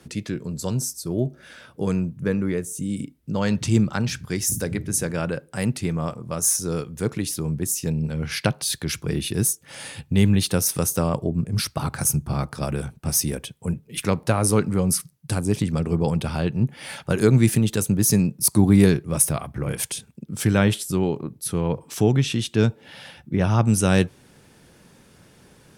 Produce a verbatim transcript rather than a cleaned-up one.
Titel und sonst so. Und wenn du jetzt die neuen Themen ansprichst, da gibt es ja gerade ein Thema, was äh, wirklich so ein bisschen äh, Stadtgespräch ist, nämlich das, was da oben im Sparkassenpark gerade passiert. Und ich glaube, da sollten wir uns tatsächlich mal drüber unterhalten, weil irgendwie finde ich das ein bisschen skurril, was da abläuft. Vielleicht so zur Vorgeschichte. Wir haben seit